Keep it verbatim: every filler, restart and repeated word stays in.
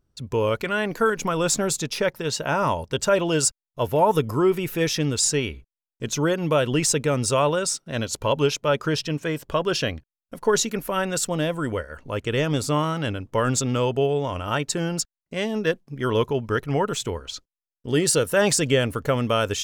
book, and I encourage my listeners to check this out. The title is Of All the Groovy Fish in the Sea. It's written by Lisa Gonzalez, and it's published by Christian Faith Publishing. Of course, you can find this one everywhere, like at Amazon and at Barnes and Noble, on iTunes, and at your local brick-and-mortar stores. Lisa, thanks again for coming by the show.